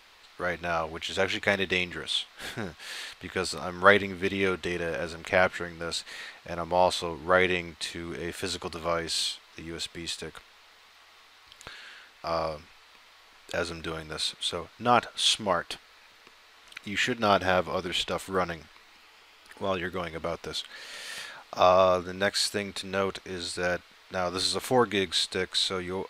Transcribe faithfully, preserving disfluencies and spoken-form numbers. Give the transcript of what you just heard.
right now, which is actually kind of dangerous because I'm writing video data as I'm capturing this, and I'm also writing to a physical device, the U S B stick, uh, as I'm doing this. So not smart. You should not have other stuff running while you're going about this. Uh, the next thing to note is that now this is a four gig stick, so you